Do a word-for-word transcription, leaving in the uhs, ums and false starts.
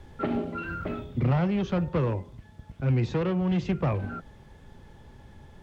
Ràdio Santpedor, emissora municipal.